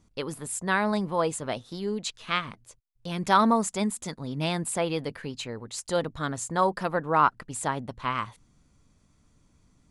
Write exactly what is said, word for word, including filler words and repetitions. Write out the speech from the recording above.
It was the snarling voice of a huge cat. And almost instantly, Nan sighted the creature, which stood upon a snow-covered rock beside the path.